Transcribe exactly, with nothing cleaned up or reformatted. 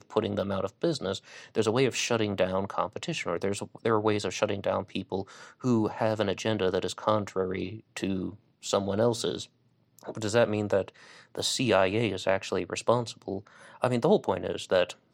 putting them out of business. There's a way of shutting down competition, or there's a, there are ways of shutting down people who have an agenda that is contrary to someone else's. But does that mean that the C I A is actually responsible? I mean, the whole point is that